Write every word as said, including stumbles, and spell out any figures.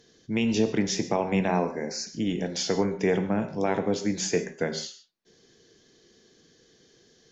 Menja principalment algues i, en segon terme, larves d'insectes.